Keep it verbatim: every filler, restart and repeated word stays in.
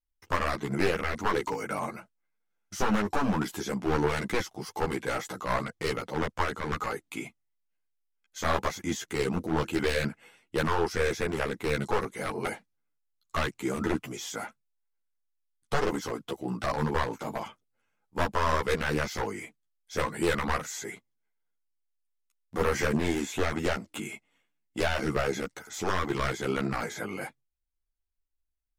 Paraatin vieraat valikoidaan. Suomen kommunistisen puolueen keskuskomiteastakaan eivät ole paikalla kaikki. Saapas iskee mukulakiveen ja nousee sen jälkeen korkealle. Kaikki on rytmissä. Torvisoittokunta on valtava. Vapaa Venäjä soi. Se on hieno marssi. Brozheni Slavjanki, jäähyväiset slaavilaiselle naiselle.